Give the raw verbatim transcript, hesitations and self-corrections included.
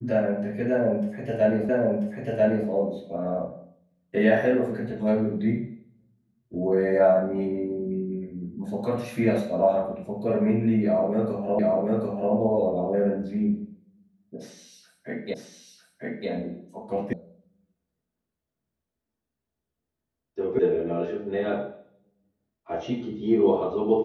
ده أنت كده أنت في حتة تانية أنت في حتة تانية خالص. فهي حلوة فكرة البايلوت دي، ويعني ما فكرتش فيها الصراحة. كنت بفكر مين لي عربية كهرباء، عربية كهرباء ولا عربية بنزين. بس يعني فكرت. تبقى كده، لان انا شايف ان هي هتشيل كتير وهتظبط